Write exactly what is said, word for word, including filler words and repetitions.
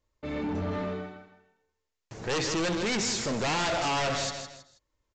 Grace to you and peace from God our